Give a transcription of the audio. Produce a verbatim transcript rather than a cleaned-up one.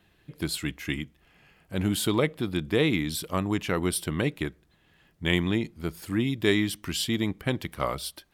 this retreat, and who selected the days on which I was to make it, namely the three days preceding Pentecost